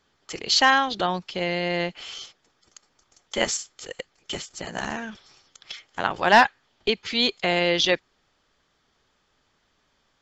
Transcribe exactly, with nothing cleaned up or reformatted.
télécharge. Donc, euh, test questionnaire. Alors, voilà. Et puis, euh, je